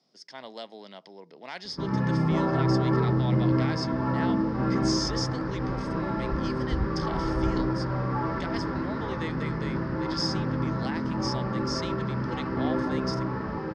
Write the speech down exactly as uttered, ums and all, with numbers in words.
is kind of leveling up a little bit. When I just looked at the field last week and I thought about guys who are now consistently performing, even in tough fields, guys where normally they, they, they, they just seem to be lacking something, seem to be putting all things together.